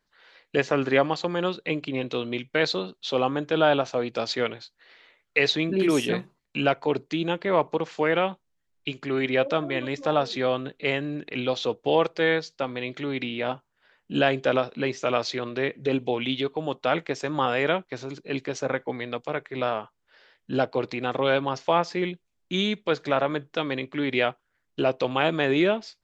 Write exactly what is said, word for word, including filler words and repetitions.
Le saldría más o menos en quinientos mil pesos solamente la de las habitaciones. Eso incluye Listo. la cortina que va por fuera, incluiría también la instalación en los soportes, también incluiría la, instala- la instalación de- del bolillo como tal, que es en madera, que es el, el que se recomienda para que la, la cortina ruede más fácil. Y pues claramente también incluiría la toma de medidas